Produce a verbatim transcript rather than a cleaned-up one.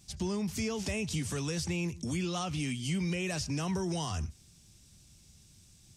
Bloomfield, thank you for listening. We love you. You made us number one.